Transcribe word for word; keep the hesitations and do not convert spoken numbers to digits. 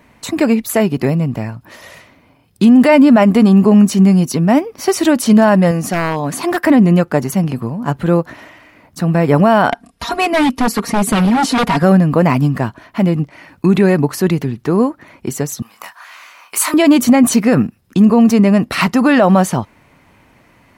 충격에 휩싸이기도 했는데요. 인간이 만든 인공지능이지만 스스로 진화하면서 생각하는 능력까지 생기고 앞으로 정말 영화 터미네이터 속 세상이 현실로 다가오는 건 아닌가 하는 우려의 목소리들도 있었습니다. 삼 년이 지난 지금 인공지능은 바둑을 넘어서